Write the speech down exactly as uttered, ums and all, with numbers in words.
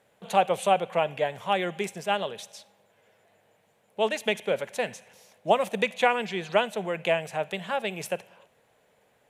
type of cybercrime gang hire business analysts? Well, this makes perfect sense. One of the big challenges ransomware gangs have been having is that